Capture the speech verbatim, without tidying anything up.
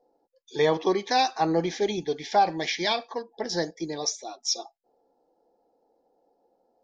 Le autorità hanno riferito di farmaci e alcol presenti nella stanza.